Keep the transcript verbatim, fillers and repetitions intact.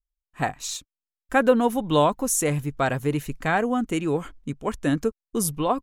hash. Cada novo bloco serve para verificar o anterior e, portanto, os blocos